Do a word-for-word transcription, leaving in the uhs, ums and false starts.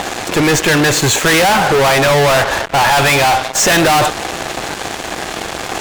to Mister and Missus Freya, who I know are uh, having a send-off